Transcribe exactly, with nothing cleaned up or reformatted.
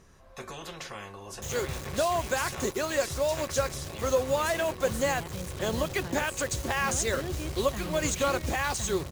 The Golden Triangle is an area of no, back to Ilya Kovalchuk for the wide open net. And look at Patrick's pass here. Look at what he's got to pass through.